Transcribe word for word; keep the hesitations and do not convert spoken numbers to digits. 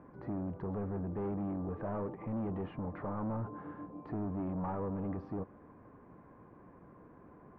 to deliver the baby without any additional trauma to the myelomeningocele.